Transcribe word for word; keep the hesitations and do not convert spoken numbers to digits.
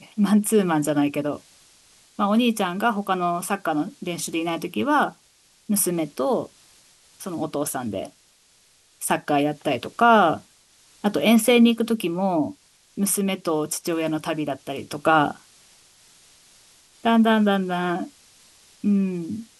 マンツーマンじゃないけど、まあ、お兄ちゃんが他のサッカーの練習でいないときは、娘とそのお父さんでサッカーやったりとか、あと遠征に行くときも、娘と父親の旅だったりとか、だんだんだんだん、うん、